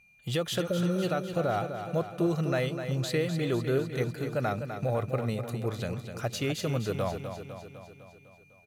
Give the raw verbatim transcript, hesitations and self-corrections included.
यक्षगाननि रागफोरा मट्टू होननाय गंसे मिलौदो देंखो गोनां महरफोरनि थुबुरजों खाथियै सोमोन्दो दं।